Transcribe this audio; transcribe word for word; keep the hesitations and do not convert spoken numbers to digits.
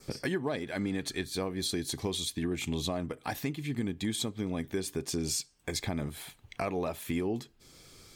You're right. I mean, it's it's obviously it's the closest to the original design, but I think if you're going to do something like this that's as as kind of out of left field,